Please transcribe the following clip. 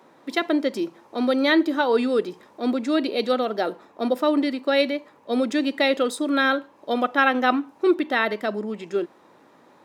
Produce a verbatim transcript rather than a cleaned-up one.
ɓe capantati ombo ñanti ha o yoodi ombo joodi e jodorgal ombo fawdiri koyde omo jogi kayitol surnal omo tara ngam humpitade kabaruji jolli